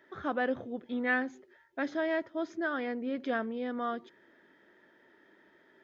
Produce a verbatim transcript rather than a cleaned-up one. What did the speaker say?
خبر خوب این است و شاید حسن آینده جمعی ما